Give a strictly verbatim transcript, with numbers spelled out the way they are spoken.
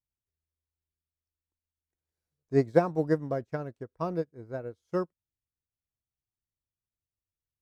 The example given by Chanakya Pandit is that a serpent